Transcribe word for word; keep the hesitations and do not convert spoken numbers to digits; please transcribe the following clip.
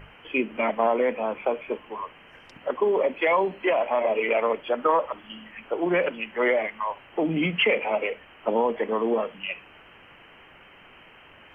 စေတနာပါလဲဒါဆက်စစ်ဖို့အခုအကြောင်းပြထားတာတွေကတော့ကျွန်တော်အမြင်တူတဲ့အမြင်ပြောရရင်တော့ပုံကြီးချက်ထားတဲ့သဘောကျွန်တော်တို့ကမြင်